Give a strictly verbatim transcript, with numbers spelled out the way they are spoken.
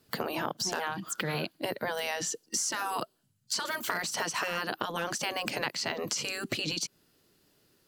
can we help? So yeah, it's great. It really is. So Children First has had a longstanding connection to P G T